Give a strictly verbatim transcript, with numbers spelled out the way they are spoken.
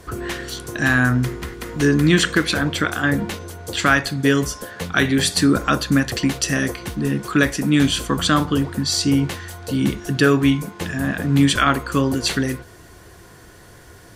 Um, the new scripts I'm try I try to build are used to automatically tag the collected news. For example, you can see the Adobe uh, news article that's related